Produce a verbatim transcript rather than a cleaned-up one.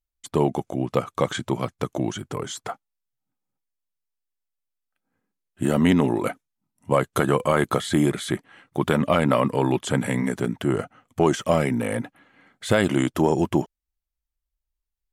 toukokuuta kaksituhattakuusitoista. Ja minulle, vaikka jo aika siirsi, kuten aina on ollut sen hengetön työ, pois aineen, säilyy tuo utu